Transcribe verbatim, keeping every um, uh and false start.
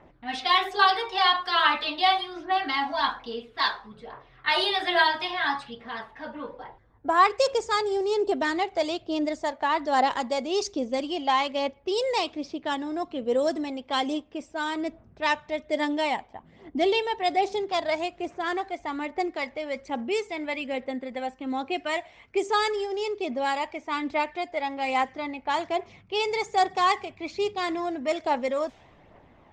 नमस्कार, स्वागत है आपका आर्ट इंडिया न्यूज में। मैं हूं आपके साथ पूजा। आइए नजर डालते हैं आज की खास खबरों पर। भारतीय किसान यूनियन के बैनर तले केंद्र सरकार द्वारा अध्यादेश के जरिए लाए गए तीन नए कृषि कानूनों के विरोध में निकाली किसान ट्रैक्टर तिरंगा यात्रा। दिल्ली में प्रदर्शन कर रहे किसानों के समर्थन करते हुए छब्बीस जनवरी गणतंत्र दिवस के मौके पर किसान यूनियन के द्वारा किसान ट्रैक्टर तिरंगा यात्रा निकालकर केंद्र सरकार के कृषि कानून बिल का विरोध